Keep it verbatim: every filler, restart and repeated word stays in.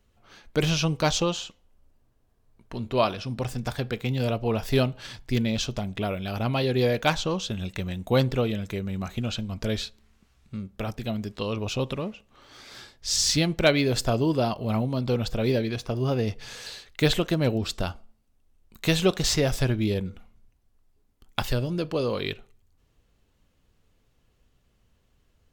Pero esos son casos puntuales. Un porcentaje pequeño de la población tiene eso tan claro. En la gran mayoría de casos, en el que me encuentro y en el que me imagino os encontráis prácticamente todos vosotros, siempre ha habido esta duda, o en algún momento de nuestra vida ha habido esta duda de ¿qué es lo que me gusta? ¿Qué es lo que sé hacer bien? ¿Hacia dónde puedo ir?